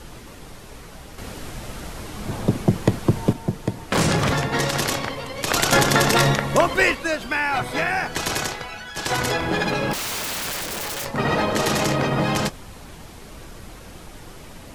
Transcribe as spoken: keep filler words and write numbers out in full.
What business, Mouse, yeah?